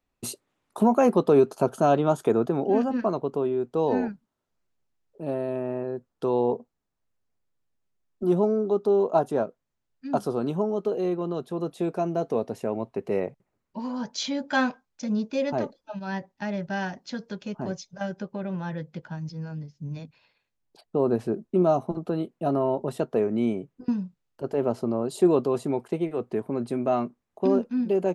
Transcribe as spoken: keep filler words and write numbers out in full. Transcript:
し細かいことを言うとたくさんありますけど、でも大雑うんうん。把なことを言うと、うん。えっと日本語とあ、違う。あ、うん。そうそう、日本語と英語のちょうど中間だと私は思ってて。おお、中間。じゃ、似てるはい。ところもああれば、ちょっと結構違はい。うところもあるって感じなんですね。そうです。今ほんとにあの、おっしゃったように、うん。例えばその主語、動詞、目的語っていうこの順番、こうんうん。れだ